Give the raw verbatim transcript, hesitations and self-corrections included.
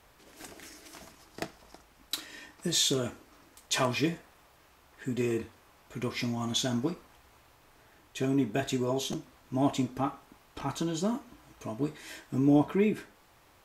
This uh, tells you who did production line assembly. Tony, Betty Wilson, Martin Pat Patton is that? Probably. And Mark Reeve.